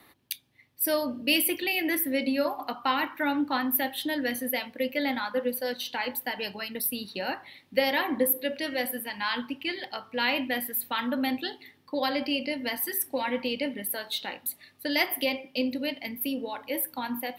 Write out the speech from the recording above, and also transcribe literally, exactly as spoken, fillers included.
So basically in this video, apart from conceptual versus empirical and other research types that we are going to see here, there are descriptive versus analytical, applied versus fundamental, qualitative versus quantitative research types. So let's get into it and see what is conceptual